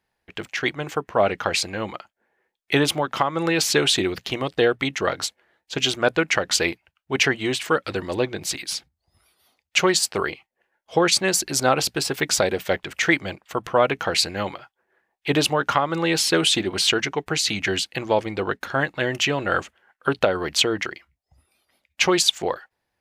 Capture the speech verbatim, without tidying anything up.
of treatment for parotid carcinoma. It is more commonly associated with chemotherapy drugs such as methotrexate, which are used for other malignancies. Choice three. Hoarseness is not a specific side effect of treatment for parotid carcinoma. It is more commonly associated with surgical procedures involving the recurrent laryngeal nerve or thyroid surgery. Choice four.